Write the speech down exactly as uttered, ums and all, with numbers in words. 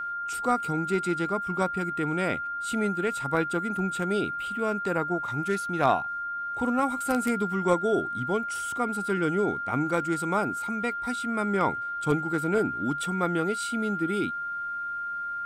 추가 경제 제재가 불가피하기 때문에 시민들의 자발적인 동참이 필요한 때라고 강조했습니다. 코로나 확산세에도 불구하고 이번 추수감사절 연휴 남가주에서만 삼백팔십만 명, 전국에서는 오천만 명의 시민들이